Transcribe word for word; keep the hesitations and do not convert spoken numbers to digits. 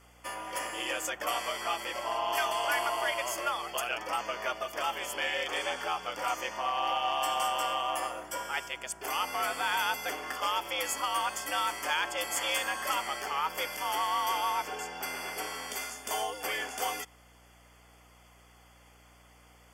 Yes, a cup of coffee pot. No, I'm afraid it's not. But a proper cup of coffee's made in a copper coffee pot. I think it's proper that the coffee's hot, not that it's in a copper coffee pot. All we want